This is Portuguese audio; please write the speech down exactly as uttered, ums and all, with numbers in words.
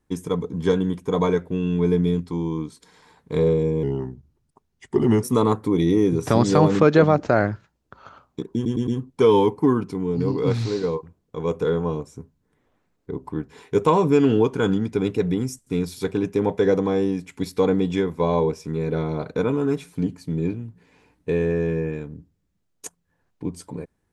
traba- de anime que trabalha com elementos, é, tipo, elementos da natureza, Então assim, você é é um um anime fã de que é... Avatar. E- e- Então, eu curto, mano, eu, eu acho legal. Avatar é massa. Eu curto. Eu tava vendo um outro anime também que é bem extenso, só que ele tem uma pegada mais, tipo, história medieval, assim, era, era na Netflix mesmo. É... Putz, como é?